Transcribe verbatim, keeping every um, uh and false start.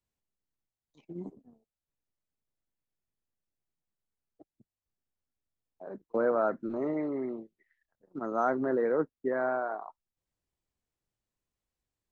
अरे कोई बात नहीं, मजाक में ले रहे हो क्या?